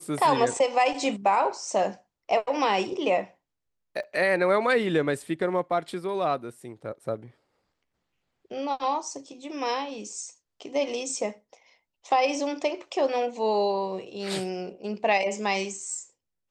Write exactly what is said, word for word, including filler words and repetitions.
Calma, você vai de balsa? É uma ilha? É, não é uma ilha, mas fica numa parte isolada, assim, tá, sabe? Nossa, que demais! Que delícia! Faz um tempo que eu não vou em, em praias mais